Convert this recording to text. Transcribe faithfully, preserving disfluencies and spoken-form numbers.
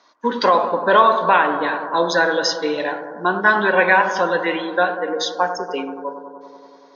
Purtroppo però sbaglia a usare la sfera, mandando il ragazzo alla deriva dello spazio-tempo.